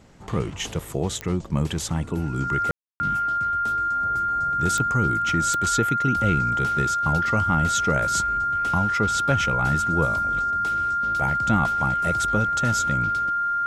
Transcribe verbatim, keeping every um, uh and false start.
Approach to four-stroke motorcycle lubrication. This approach is specifically aimed at this ultra-high stress, ultra-specialized world, backed up by expert testing